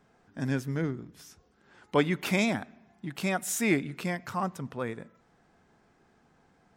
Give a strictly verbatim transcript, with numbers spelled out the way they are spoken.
and his moves. But you can't. You can't see it. You can't contemplate it.